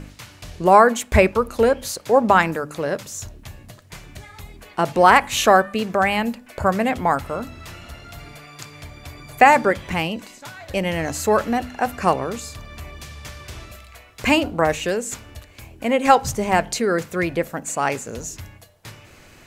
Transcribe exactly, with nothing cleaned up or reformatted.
large paper clips or binder clips, a black Sharpie brand permanent marker, fabric paint in an assortment of colors, paint brushes, and it helps to have two or three different sizes,